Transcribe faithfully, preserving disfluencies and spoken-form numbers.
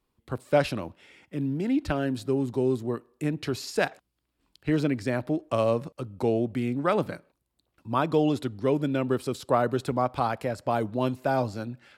professional. And many times those goals will intersect. Here's an example of a goal being relevant. My goal is to grow the number of subscribers to my podcast by one thousand